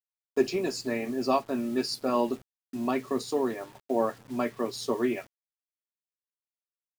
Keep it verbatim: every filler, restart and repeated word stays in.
The genus name is often misspelled Microsorium or Microsorium.